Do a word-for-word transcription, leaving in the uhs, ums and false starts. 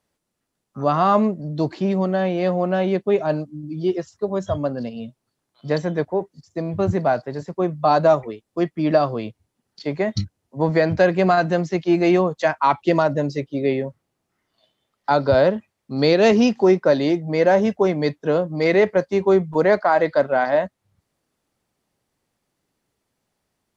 वहां हम दुखी होना, ये होना, ये कोई अन, ये इसका कोई संबंध नहीं है। जैसे देखो सिंपल सी बात है, जैसे कोई बाधा हुई, कोई पीड़ा हुई, ठीक है, वो व्यंतर के माध्यम से की गई हो चाहे आपके माध्यम से की गई हो। अगर मेरा ही कोई कलीग, मेरा ही कोई मित्र मेरे प्रति कोई बुरे कार्य कर रहा है,